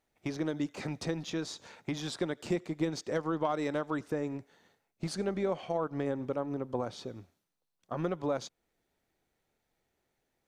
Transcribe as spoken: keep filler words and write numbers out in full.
He's going to be contentious. He's just going to kick against everybody and everything. He's going to be a hard man, but I'm going to bless him. I'm going to bless him.